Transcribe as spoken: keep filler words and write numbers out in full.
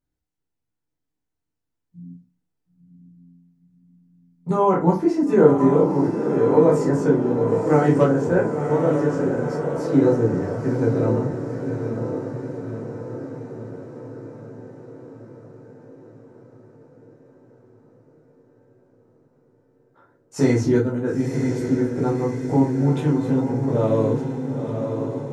No, One Piece es divertido porque Oda sí hace bien, para mi parecer, Oda sí hace bien los giros de, giros de trama. Sí, sí, yo también, yo también estoy esperando con mucha emoción la temporada dos.